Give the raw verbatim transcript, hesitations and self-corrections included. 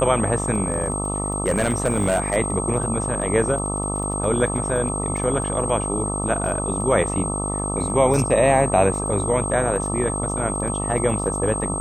طبعا بحس ان يعني انا مثلا لما حياتي بكون واخد مثلا اجازه، هقول لك مثلا مش هقول لك اربع شهور، لا اسبوع يا سيدي، اسبوع وانت قاعد على س... اسبوع وانت قاعد على سريرك مثلا ما بتعملش حاجه، مسلسلاتك